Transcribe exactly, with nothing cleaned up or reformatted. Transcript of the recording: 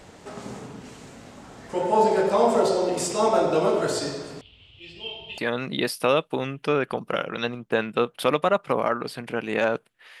Y estaba a punto de comprar una Nintendo solo para probarlos en realidad.